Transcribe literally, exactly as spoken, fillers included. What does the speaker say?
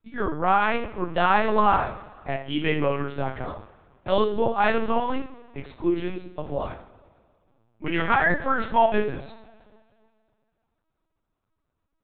your ride or die alive at ebay motors dot com. Eligible items only, exclusions apply. When you're hiring for a small business,